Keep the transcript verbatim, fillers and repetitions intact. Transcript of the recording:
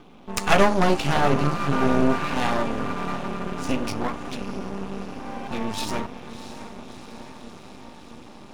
I don't like how I didn't know how things worked. It was just like,